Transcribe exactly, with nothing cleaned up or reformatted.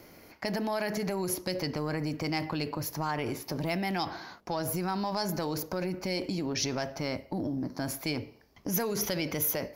Kada morate da uspete da uradite nekoliko stvari istovremeno, pozivamo vas da usporite i uživate u umetnosti. Zaustavite se,